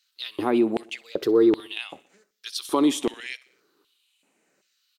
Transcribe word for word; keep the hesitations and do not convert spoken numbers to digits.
and how you worked your way up to where you are now. It's a funny story.